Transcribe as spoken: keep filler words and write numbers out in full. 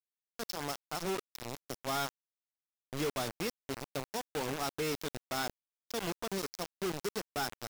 Trang mạng xã hội trong tuần qua, nhiều bài viết về những đóng góp của ông Abe cho Nhật Bản trong mối quan hệ song phương giữa Nhật Bản và